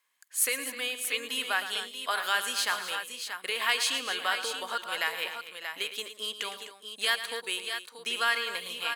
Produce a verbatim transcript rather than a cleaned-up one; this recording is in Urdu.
سندھ میں پنڈی واہی اور غازی شاہ میں رہائشی ملبہ تو بہت ملا ہے، لیکن اینٹوں یا تھوبے دیواریں نہیں ہیں۔